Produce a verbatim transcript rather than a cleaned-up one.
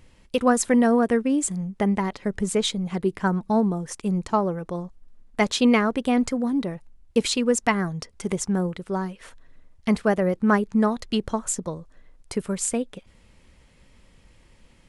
It was for no other reason than that her position had become almost intolerable, that she now began to wonder if she was bound to this mode of life, and whether it might not be possible to forsake it.